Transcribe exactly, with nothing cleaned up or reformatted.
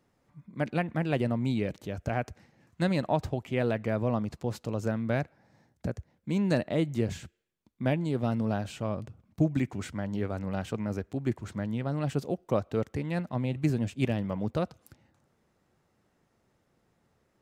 meg legyen a miértje. Tehát nem ilyen ad-hoc jelleggel valamit posztol az ember, tehát minden egyes megnyilvánulásod, publikus megnyilvánulásod, mert ez egy publikus megnyilvánulás, az okkal történjen, ami egy bizonyos irányba mutat,